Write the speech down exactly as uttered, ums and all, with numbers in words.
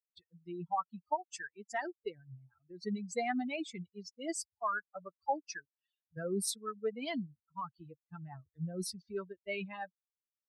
the hockey culture. It's out there now. There's an examination. Is this part of a culture? Those who are within hockey have come out, and those who feel that they have